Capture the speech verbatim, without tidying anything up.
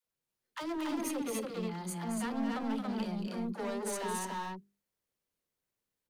Alam mo yun sa Pilipinas, ang dami pang mahingin tungkol sa